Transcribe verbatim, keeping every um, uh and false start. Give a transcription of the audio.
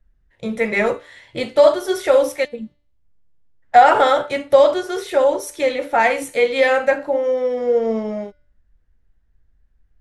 entendeu? E todos os shows que ele. Aham, e todos os shows que ele faz, ele anda com